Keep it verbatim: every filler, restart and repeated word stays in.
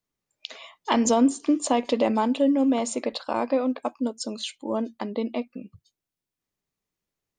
Ansonsten zeigte der Mantel nur mäßige Trage- und Abnutzungsspuren an den Ecken.